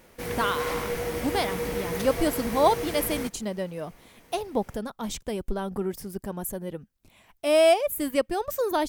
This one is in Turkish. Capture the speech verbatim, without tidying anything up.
Ta, bu meraklı yani. Yapıyorsun hop yine senin içine dönüyor. En boktanı aşkta yapılan gurursuzluk ama sanırım. Eee siz yapıyor musunuz aşk?